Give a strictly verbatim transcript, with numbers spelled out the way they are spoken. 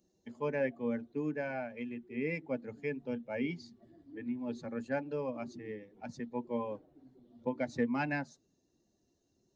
Mejora de cobertura L T E, cuatro G en todo el país. Venimos desarrollando hace, hace poco, pocas semanas